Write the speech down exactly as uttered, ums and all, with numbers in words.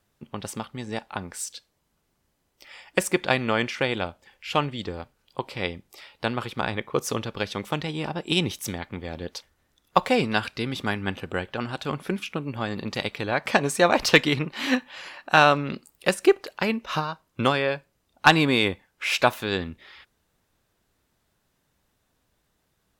Und das macht mir sehr Angst. Es gibt einen neuen Trailer. Schon wieder. Okay, dann mache ich mal eine kurze Unterbrechung, von der ihr aber eh nichts merken werdet. Okay, nachdem ich meinen Mental Breakdown hatte und fünf Stunden heulend in der Ecke lag, kann es ja weitergehen. Ähm, es gibt ein paar neue Anime-Staffeln.